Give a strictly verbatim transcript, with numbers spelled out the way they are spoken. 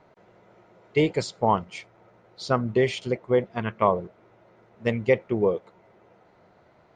Take a sponge, some dish liquid and a towel. Then get to work.